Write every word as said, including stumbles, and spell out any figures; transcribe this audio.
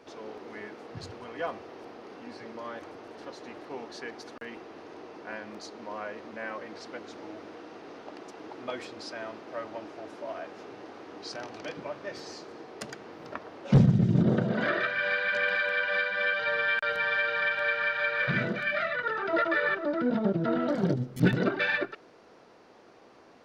tour with Mister Will Young using my trusty Korg C X three and my now indispensable Motion Sound Pro one forty-five, which sounds a bit like this.